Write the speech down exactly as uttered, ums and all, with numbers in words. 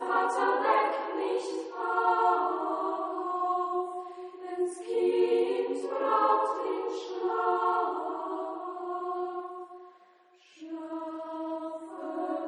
Vater, weck mich auf, wenn's Kind braucht den Schlaf.